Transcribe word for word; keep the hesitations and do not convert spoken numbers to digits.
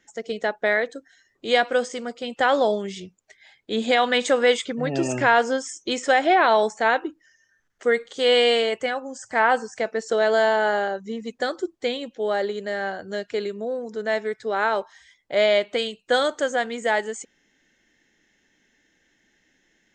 quem tá perto e aproxima quem tá longe. E realmente eu vejo que em muitos É, casos isso é real, sabe? Porque tem alguns casos que a pessoa ela vive tanto tempo ali na, naquele mundo, né, virtual, é, tem tantas amizades assim